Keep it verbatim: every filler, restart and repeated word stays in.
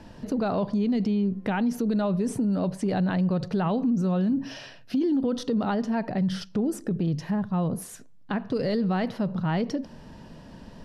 Sogar auch jene, die gar nicht so genau wissen, ob sie an einen Gott glauben sollen. Vielen rutscht im Alltag ein Stoßgebet heraus. Aktuell weit verbreitet.